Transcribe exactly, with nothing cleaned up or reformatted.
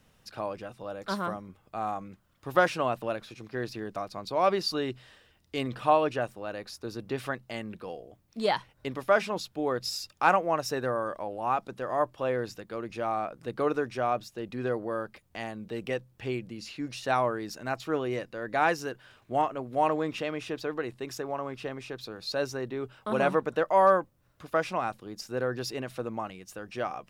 college athletics uh-huh. from um, professional athletics, which I'm curious to hear your thoughts on. So obviously, in college athletics, there's a different end goal. Yeah. In professional sports, I don't want to say there are a lot, but there are players that go to job, that go to their jobs, they do their work, and they get paid these huge salaries, and that's really it. There are guys that want to want to win championships. Everybody thinks they want to win championships or says they do, uh-huh. whatever. But there are professional athletes that are just in it for the money. It's their job.